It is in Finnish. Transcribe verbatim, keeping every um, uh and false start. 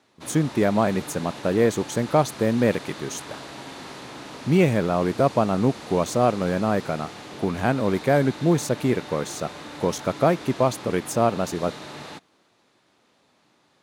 syntiä mainitsematta Jeesuksen kasteen merkitystä. Miehellä oli tapana nukkua saarnojen aikana, kun hän oli käynyt muissa kirkoissa, koska kaikki pastorit saarnasivat